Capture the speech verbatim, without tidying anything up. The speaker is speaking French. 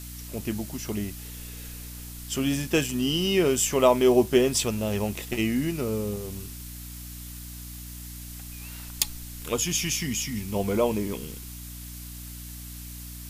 je comptais beaucoup sur les, sur les États-Unis, euh, sur l'armée européenne si on arrive à en créer une. Euh... Ah si, si, si, si. Non, mais là, on est... On...